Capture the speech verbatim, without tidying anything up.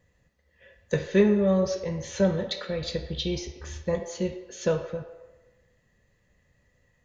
The fumaroles in the summit crater produce extensive sulfur.